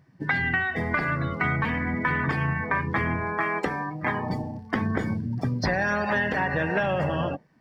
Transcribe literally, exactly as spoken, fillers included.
Tell me that you love